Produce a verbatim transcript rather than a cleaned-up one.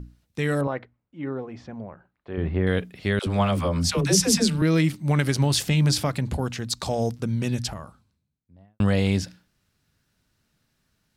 They are like eerily similar. Dude, here, here's one of them. So this is his really one of his most famous fucking portraits called the Minotaur. Man rays.